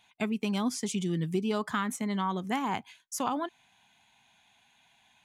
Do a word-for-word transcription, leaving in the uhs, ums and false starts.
everything else that you do in the video content and all of that. So I want